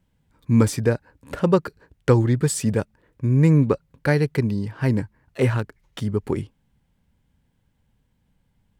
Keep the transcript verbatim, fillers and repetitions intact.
ꯃꯁꯤꯗ ꯊꯕꯛ ꯇꯧꯔꯤꯕꯁꯤꯗ ꯅꯤꯡꯕ ꯀꯥꯏꯔꯛꯀꯅꯤ ꯍꯥꯏꯅ ꯑꯩꯍꯥꯛ ꯀꯤꯕ ꯄꯣꯛꯏ ꯫